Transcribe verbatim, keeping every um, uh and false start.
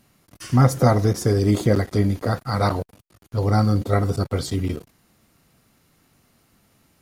Más tarde se dirige a la Clínica Arago, logrando entrar desapercibido.